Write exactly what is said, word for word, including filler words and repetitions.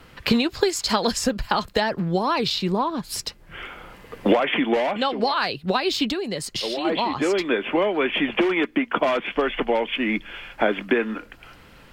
Can you please tell us about that? Why she lost? Why she lost? No, why? Why is she doing this? She why lost. Why is she doing this? Well, she's doing it because, first of all, she has been